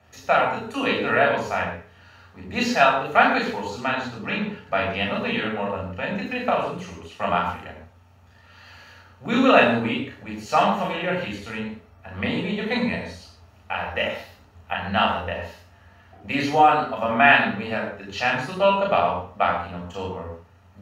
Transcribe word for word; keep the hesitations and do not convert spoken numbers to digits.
started to aid the rebel side. With this help, the Francoist forces managed to bring, by the end of the year, more than twenty-three thousand troops from Africa. We will end the week with some familiar history, and maybe you can guess, a death, another death. This one of a man we had the chance to talk about back in October.